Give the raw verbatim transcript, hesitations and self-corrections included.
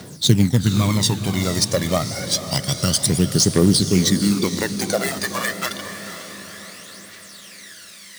Según confirmaban las autoridades talibanas, la catástrofe que se produce coincidiendo prácticamente con el